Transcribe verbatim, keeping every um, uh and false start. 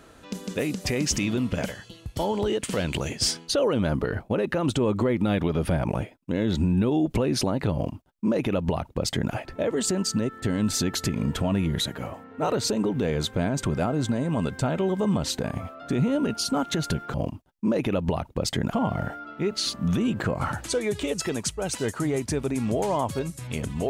They taste even better. Only at Friendly's. So remember, when it comes to a great night with the family, there's no place like home. Make it a blockbuster night. Ever since Nick turned sixteen twenty years ago, not a single day has passed without his name on the title of a Mustang. To him, it's not just a home. Make it a blockbuster car. It's the car. So your kids can express their creativity more often in more